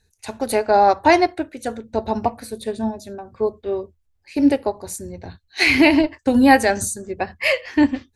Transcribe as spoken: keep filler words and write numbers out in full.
자꾸 제가 파인애플 피자부터 반박해서 죄송하지만 그것도 힘들 것 같습니다. 동의하지 않습니다.